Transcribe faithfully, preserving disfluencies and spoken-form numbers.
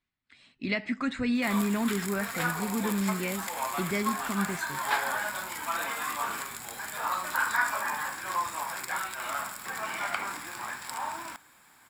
Il a pu côtoyer à Milan des joueurs comme Diego Dominguez et David Campezo.